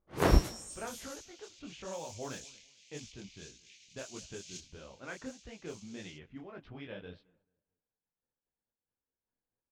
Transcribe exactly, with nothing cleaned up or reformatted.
But I was trying to think of some Charlotte Hornets instances that would fit this bill, and I couldn't think of many. If you want to tweet at us,